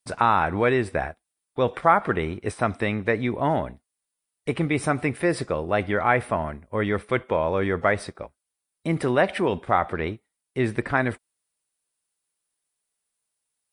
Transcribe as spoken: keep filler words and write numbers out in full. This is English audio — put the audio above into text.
It's odd. What is that? Well, property is something that you own. It can be something physical, like your iPhone or your football or your bicycle. Intellectual property is the kind of